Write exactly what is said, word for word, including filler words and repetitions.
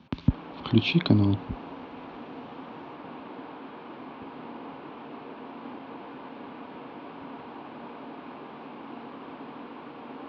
включи канал